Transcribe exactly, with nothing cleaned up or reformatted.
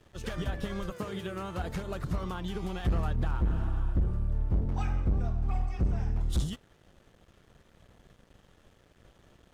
Yeah, I came with the flow, you don't know that. I cut like a pro man, you don't wanna enter like that. What the fuck is that? Yeah.